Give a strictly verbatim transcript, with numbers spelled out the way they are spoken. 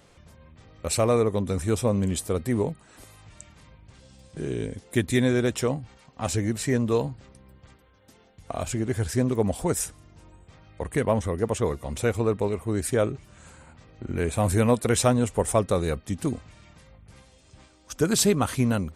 la Sala de lo Contencioso Administrativo, eh, que tiene derecho a seguir siendo, a seguir ejerciendo como juez. ¿Por qué? Vamos a ver qué pasó. El Consejo del Poder Judicial le sancionó tres años por falta de aptitud. ¿Ustedes se imaginan